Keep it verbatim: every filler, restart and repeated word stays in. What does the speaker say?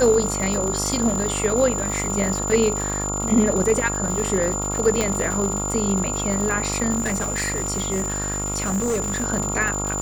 我以前有系统的学过一段时间，所以嗯，我在家可能就是铺个垫子，然后自己每天拉伸半小时，其实强度也不是很大。